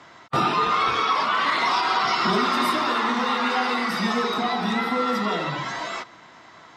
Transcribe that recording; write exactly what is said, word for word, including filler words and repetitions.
What did you say? Everybody in the audience, you look quite beautiful as well.